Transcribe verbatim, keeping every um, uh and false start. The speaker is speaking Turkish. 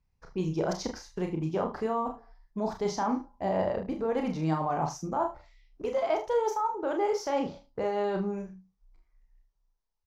Bilgi açık, sürekli bilgi akıyor. Muhteşem e, bir böyle bir dünya var aslında. Bir de enteresan böyle şey... E,